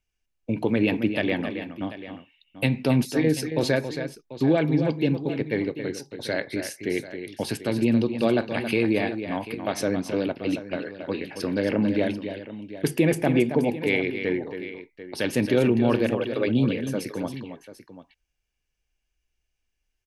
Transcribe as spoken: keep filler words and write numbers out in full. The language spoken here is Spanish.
un comediante italiano, ¿no? Entonces, o sea, tú al mismo tiempo que te digo, pues, o sea, este, o sea, estás viendo toda la tragedia, ¿no? Que pasa dentro de la película, oye, la Segunda Guerra Mundial, pues tienes también como que, te digo, o sea, el sentido del humor de Roberto Benigni, es así como,